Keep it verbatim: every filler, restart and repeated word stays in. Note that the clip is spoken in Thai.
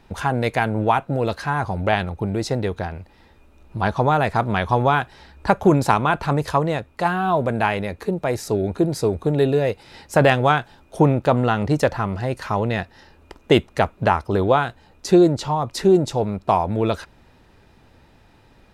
สำคัญในการวัดมูลค่าของแบรนด์ของคุณด้วยเช่นเดียวกันหมายความว่าอะไรครับหมายความว่าถ้าคุณสามารถทำให้เขาเนี่ยก้าวบันไดเนี่ยขึ้นไปสูงขึ้นสูงขึ้นเรื่อยๆแสดงว่าคุณกำลังที่จะทำให้เขาเนี่ยติดกับดักหรือว่าชื่นชอบชื่นชมต่อมูลค่า